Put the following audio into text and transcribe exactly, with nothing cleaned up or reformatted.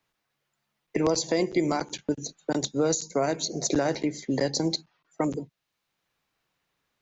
It was faintly marked with transverse stripes and slightly flattened from the